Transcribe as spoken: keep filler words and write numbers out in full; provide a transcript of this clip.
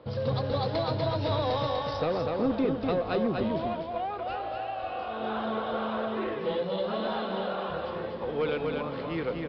Salahuddin Al-Ayyubi. أولا وأخيرا